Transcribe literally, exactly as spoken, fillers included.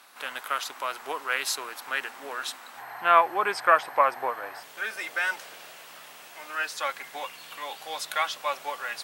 than the Crash the Pause boat race, so it's made it worse. Now, what is Crash the Pause boat race? It is the event on the racetrack at boat, called Crash the Pause boat race.